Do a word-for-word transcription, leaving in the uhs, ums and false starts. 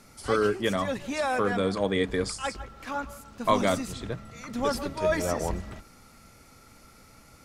for you know for them. those all the atheists. I can't, the oh God, is she dead? It was the voices. That one.